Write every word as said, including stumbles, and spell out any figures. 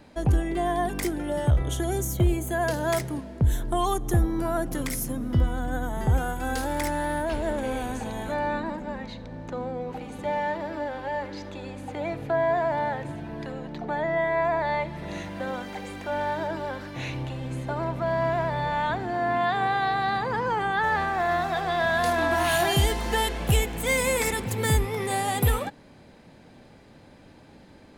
De la douleur, je suis à bout. Ôte-moi de ce mal. Ton visage qui s'efface, toute ma life, notre histoire qui s'en va.